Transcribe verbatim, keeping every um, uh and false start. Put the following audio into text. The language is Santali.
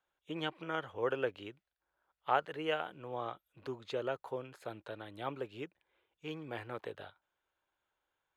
ᱤᱧ ᱟᱯᱱᱟᱨ ᱦᱚᱲ ᱞᱟᱹᱜᱤᱫ ᱟᱫ ᱨᱮᱭᱟᱜ ᱱᱚᱶᱟ ᱫᱩᱠ ᱡᱟᱞᱟ ᱠᱷᱚᱱ ᱥᱟᱱᱛᱟᱱᱟ ᱧᱟᱢ ᱞᱟᱹᱜᱤᱫ ᱤᱧ ᱢᱮᱦᱱᱚᱛ ᱮᱫᱟ ᱾